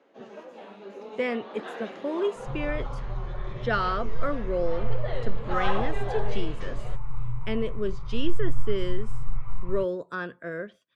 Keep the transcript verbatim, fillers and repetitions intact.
then it's the Holy Spirit's job or role to bring us to Jesus. And it was Jesus's role on earth